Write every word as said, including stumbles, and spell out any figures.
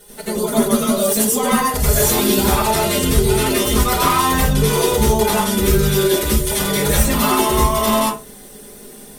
Sensual, sensualidad, sensualidad,